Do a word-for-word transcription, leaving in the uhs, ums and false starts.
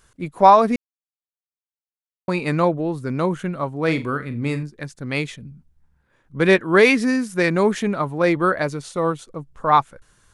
Equality ennobles the notion of labor in men's estimation, but it raises the notion of labor as a source of profit.